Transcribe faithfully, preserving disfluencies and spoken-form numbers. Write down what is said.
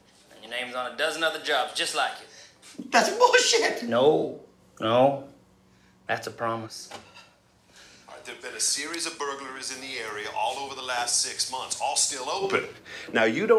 And your name's on a dozen other jobs just like it. That's bullshit. No, no. That's a promise. All right, there have been a series of burglaries in the area all over the last six months, all still open. Now, you don't